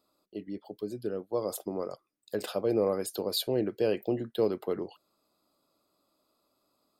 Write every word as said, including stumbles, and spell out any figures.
Il lui est proposé de la voir à ce moment-là. Elle travaille dans la restauration et le père est conducteur de poids lourd.